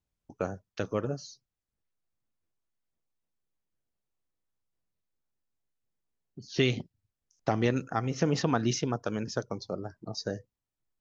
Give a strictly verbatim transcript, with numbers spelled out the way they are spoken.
época, ¿te acuerdas? Sí, también a mí se me hizo malísima también esa consola, no sé.